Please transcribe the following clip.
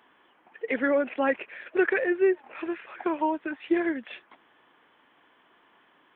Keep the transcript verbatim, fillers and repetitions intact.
Everyone's like, look at this motherfucker horse, it's huge.